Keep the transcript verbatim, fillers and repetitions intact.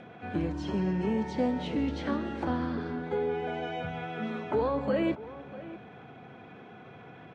也请你剪去长发，我会。